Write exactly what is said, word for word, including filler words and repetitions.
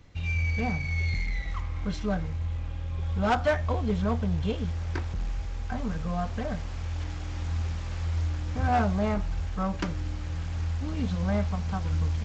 Yeah. Which level? Go out there? Oh, there's an open gate. I'm gonna go out there. Ah, lamp broken. We'll use a lamp on top of the book.